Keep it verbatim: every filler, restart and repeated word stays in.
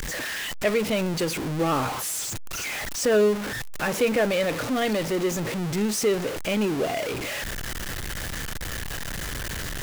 everything just rots. So I think I'm in a climate that isn't conducive anyway.